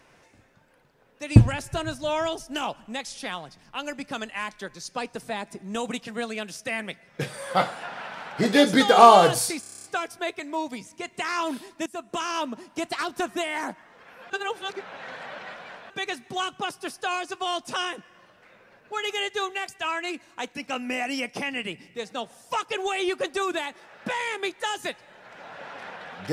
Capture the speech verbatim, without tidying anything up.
Did he rest on his laurels? No. Next challenge. I'm going to become an actor despite the fact that nobody can really understand me. He did beat the odds. He starts making movies. Get down. There's a bomb. Get out of there. The fucking biggest blockbuster stars of all time. What are you going to do next, Arnie? I think I'm Maria Kennedy. There's no fucking way you can do that. Bam, he does it.